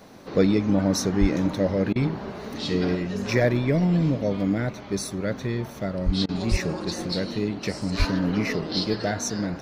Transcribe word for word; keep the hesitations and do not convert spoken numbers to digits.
با یک محاسبه انتحاری جریان مقاومت به صورت فراملی شد، به صورت جهان شمولی شد. دیگه بحث منطقه